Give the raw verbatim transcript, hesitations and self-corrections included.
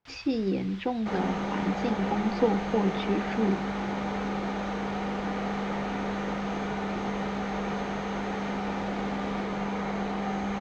气严重的环境工作或居住。